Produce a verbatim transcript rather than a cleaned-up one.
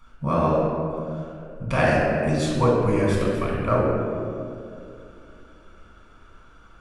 Well, that is what we have to find out.